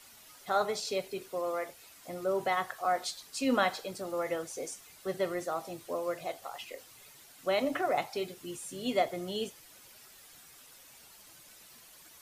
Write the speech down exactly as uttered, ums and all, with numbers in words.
Pelvis shifted forward and low back arched too much into lordosis with the resulting forward head posture. When corrected, we see that the knees